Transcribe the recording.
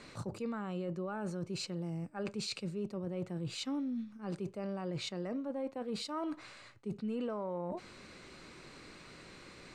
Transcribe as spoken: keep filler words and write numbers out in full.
חוקים הידועה הזאת של אל תשכבי איתו בדייט הראשון, אל תיתן לה לשלם בדייט הראשון, תתני לו